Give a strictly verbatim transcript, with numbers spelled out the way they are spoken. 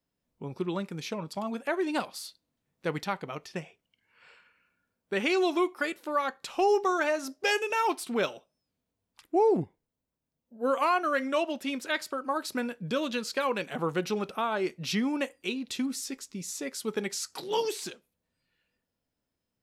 We'll include a link in the show notes along with everything else that we talk about today. The Halo Loot Crate for October has been announced, Will. Woo! We're honoring Noble Team's Expert Marksman, Diligent Scout, and Ever Vigilant Eye, June A two sixty-six, with an exclusive